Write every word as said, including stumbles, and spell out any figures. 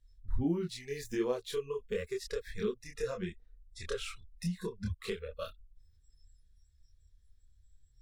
ভুল জিনিস দেওয়ার জন্য প্যাকেজটা ফেরত দিতে হবে, যেটা সত্যিই খুব দুঃখের ব্যাপার।